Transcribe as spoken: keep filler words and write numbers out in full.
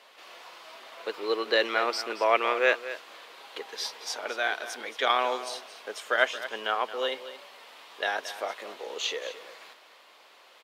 with a little dead mouse in the bottom of it. Get this side of that. That's a McDonald's. That's fresh. It's Monopoly. That's fucking bullshit.